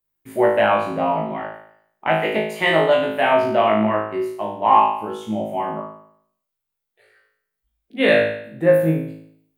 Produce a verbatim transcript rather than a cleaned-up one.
four thousand dollar mark. I think a ten thousand dollars, eleven thousand dollar mark is a lot for a small farmer. Yeah, definitely